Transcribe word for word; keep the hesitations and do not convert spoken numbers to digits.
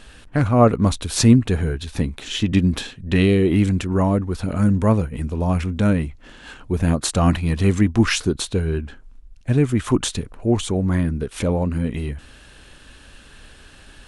How hard it must have seemed to her to think she didn't dare even to ride with her own brother in the light of day, without starting at every bush that stirred, at every footstep, horse or man, that fell on her ear.